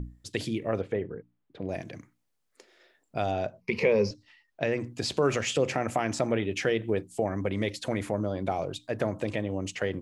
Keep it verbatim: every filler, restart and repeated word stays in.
the Heat are the favorite to land him. Uh, because I think the Spurs are still trying to find somebody to trade with for him, but he makes twenty-four million dollars. I don't think anyone's trading